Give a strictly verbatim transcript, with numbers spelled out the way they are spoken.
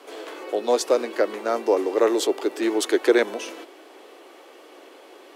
o no están encaminando a lograr los objetivos que queremos,